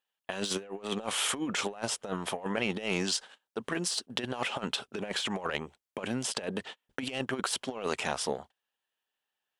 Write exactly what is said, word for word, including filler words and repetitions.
As there was enough food to last them for many days, the prince did not hunt the next morning, but instead began to explore the castle.